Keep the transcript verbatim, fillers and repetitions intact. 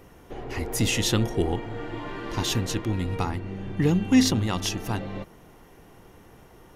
还继续生活。他甚至不明白人为什么要吃饭。